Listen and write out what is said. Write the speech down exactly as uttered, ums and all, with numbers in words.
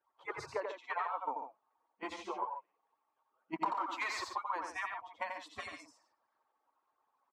que eles que admiravam este homem. E como eu disse, foi um exemplo de resistência.